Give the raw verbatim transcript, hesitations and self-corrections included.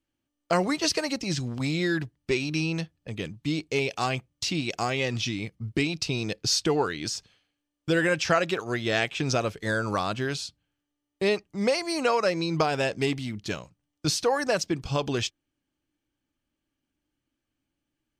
Are we just going to get these weird baiting, again, B A I T I N G, baiting stories that are going to try to get reactions out of Aaron Rodgers? And maybe you know what I mean by that, maybe you don't. The story that's been published